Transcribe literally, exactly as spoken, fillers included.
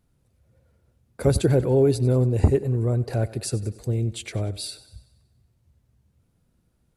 Custer had always known the hit-and-run tactics of the Plains tribes.